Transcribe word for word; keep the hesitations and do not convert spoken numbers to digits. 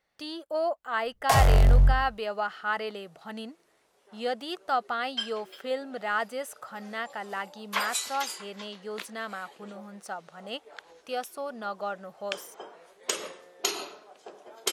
टिओआईका रेणुका व्यवहारेले भनिन्, यदि तपाईँ यो फिल्म राजेश खन्नाका लागि मात्र हेर्ने योजनामा हुनुहुन्छ भने त्यसो नगर्नुहोस्।